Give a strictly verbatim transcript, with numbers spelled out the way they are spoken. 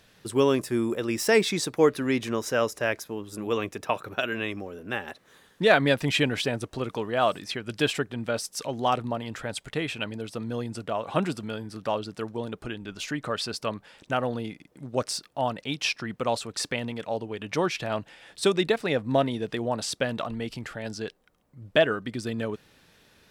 was willing to at least say she supports a regional sales tax, but wasn't willing to talk about it any more than that. Yeah, I mean, I think she understands the political realities here. The district invests a lot of money in transportation. I mean, there's the millions of dollars, hundreds of millions of dollars that they're willing to put into the streetcar system, not only what's on H Street, but also expanding it all the way to Georgetown. So they definitely have money that they want to spend on making transit better because they know